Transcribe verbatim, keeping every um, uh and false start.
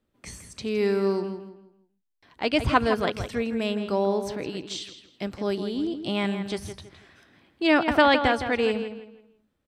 to, I guess, have those like three main goals for each employee, and just, you know, I felt like that was pretty